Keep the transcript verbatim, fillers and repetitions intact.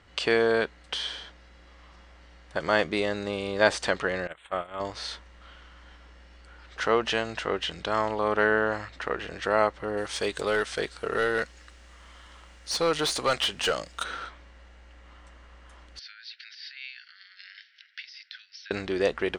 kit. That might be in the, that's temporary internet files. Trojan, Trojan downloader, Trojan dropper, fake alert, fake alert. So just a bunch of junk. So as you can see, um, P C Tools didn't do that great